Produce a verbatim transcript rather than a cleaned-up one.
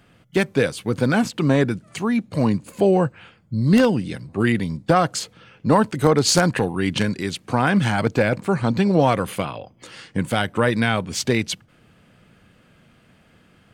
Get this, with an estimated three point four million breeding ducks, North Dakota's central region is prime habitat for hunting waterfowl. In fact, right now, the state's